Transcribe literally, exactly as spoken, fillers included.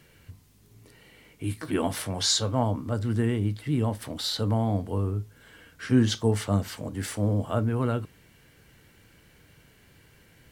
Il lui enfonce membre, Madoudé, il lui enfonce membre, jusqu'au fin fond du fond, à Murla.